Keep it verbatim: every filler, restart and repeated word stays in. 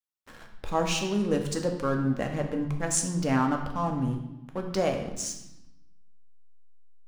partially lifted a burden that had been pressing down upon me for days.